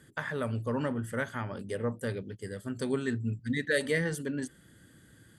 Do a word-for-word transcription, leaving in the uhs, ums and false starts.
احلى مكرونه بالفراخ عم- جربتها قبل كده، فانت قول لي البانيه ده جاهز بالنسبه